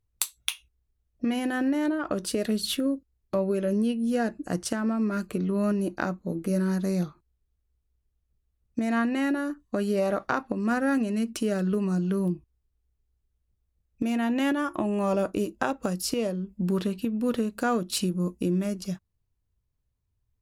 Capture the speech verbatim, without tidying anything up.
Min anena ocito icuk owilo nyig yat acama ma kilwongo ni apple gin aryo. Min anena oyero apple ma rangine tye alum alum. Min anena ongolo i apple acel bute ki bute ka ocibo i meja.